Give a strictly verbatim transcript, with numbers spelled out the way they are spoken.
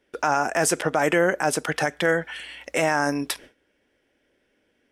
uh, as a provider, as a protector, and